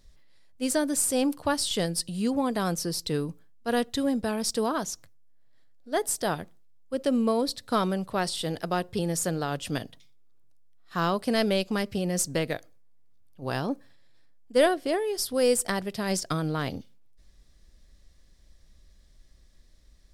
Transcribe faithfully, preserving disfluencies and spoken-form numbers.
These are the same questions you want answers to, but are too embarrassed to ask. Let's start with the most common question about penis enlargement. How can I make my penis bigger? Well, there are various ways advertised online.